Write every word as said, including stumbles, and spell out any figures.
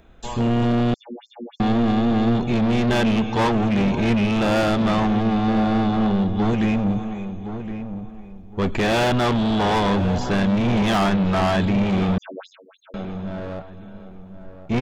من القول إلا من ظلم وكان الله سميعا عليما